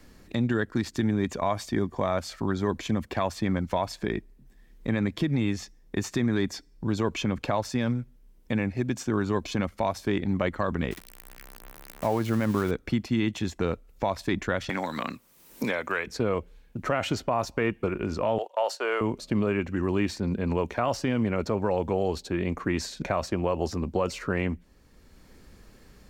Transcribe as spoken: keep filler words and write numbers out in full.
indirectly stimulates osteoclast for resorption of calcium and phosphate. And in the kidneys, it stimulates resorption of calcium and inhibits the resorption of phosphate and bicarbonate. Always remember that P T H is the phosphate trashing hormone. Yeah, great. So it trashes phosphate, but it is all also stimulated to be released in, in low calcium. You know, its overall goal is to increase calcium levels in the bloodstream.